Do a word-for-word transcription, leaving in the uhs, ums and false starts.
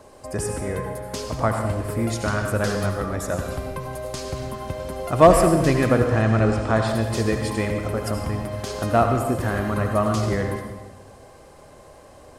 disappeared, apart from the few strands that I remember myself. I've also been thinking about a time when I was passionate to the extreme about something, and that was the time when I volunteered